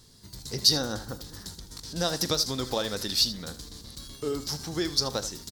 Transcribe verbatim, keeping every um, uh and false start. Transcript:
Eh bien, n'arrêtez pas ce mono pour aller mater le film. Euh, vous pouvez vous en passer.